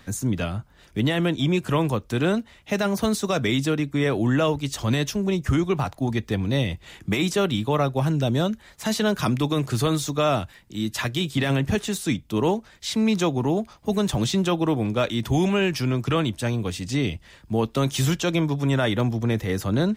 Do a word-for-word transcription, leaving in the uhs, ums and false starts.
않습니다. 왜냐하면 이미 그런 것들은 해당 선수가 메이저리그에 올라오기 전에 충분히 교육을 받고 오기 때문에 메이저리거라고 한다면 사실은 감독은 그 선수가 이 자기 기량을 펼칠 수 있도록 심리적으로 혹은 정신적으로 뭔가 이 도움을 주는 그런 입장인 것이지 뭐 어떤 기술적인 부분이나 이런 부분에 대해서는